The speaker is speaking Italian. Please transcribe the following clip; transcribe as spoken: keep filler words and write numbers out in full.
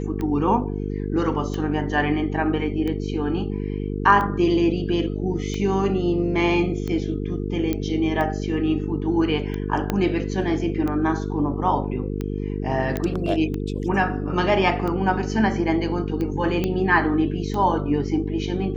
futuro, loro possono viaggiare in entrambe le direzioni, ha delle ripercussioni immense su tutte le generazioni future. Alcune persone ad esempio non nascono proprio, eh, quindi una, magari ecco, una persona si rende conto che vuole eliminare un episodio semplicemente